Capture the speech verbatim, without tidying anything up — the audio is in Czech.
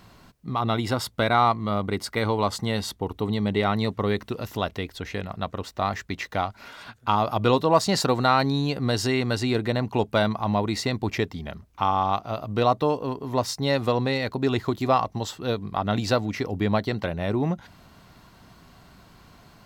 Analýza z pera britského vlastně sportovně mediálního projektu Athletic, což je naprostá špička. A, a bylo to vlastně srovnání mezi, mezi Jürgenem Kloppem a Mauriciem Pochettínem. A byla to vlastně velmi jakoby lichotivá atmosf- analýza vůči oběma těm trenérům.